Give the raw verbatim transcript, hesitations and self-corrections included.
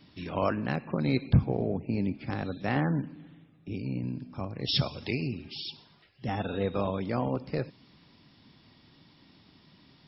خیال نکنید توهین کردن این کار ساده است. در روایات